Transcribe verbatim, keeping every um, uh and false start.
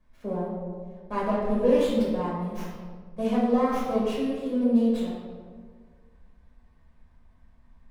For, by their perversion to badness, they have lost their true human nature.